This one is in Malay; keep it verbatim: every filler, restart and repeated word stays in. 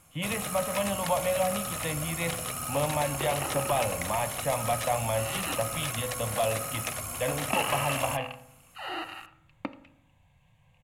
Hiris macam mana lobak merah ni? Kita hiris memanjang tebal macam batang mancis, tapi dia tebal sikit. Dan untuk bahan-bahan